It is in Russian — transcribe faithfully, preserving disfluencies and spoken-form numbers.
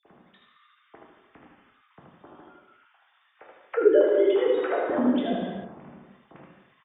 Когда встречаемся, как обычно.